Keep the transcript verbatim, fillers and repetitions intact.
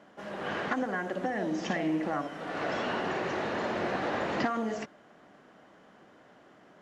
and the London Burns Training Club. Time is